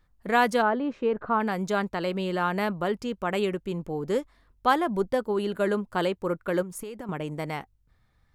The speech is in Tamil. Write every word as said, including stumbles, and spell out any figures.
ராஜா அலி ஷேர் கான் அஞ்சான் தலைமையிலான பல்டி படையெடுப்பின் போது பல புத்த கோயில்களும் கலைப்பொருட்களும் சேதமடைந்தன.